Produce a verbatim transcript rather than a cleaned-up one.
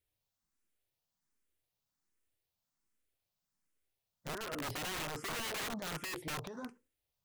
ايوه بصراحه، بس انا عندي على الفيس لو كده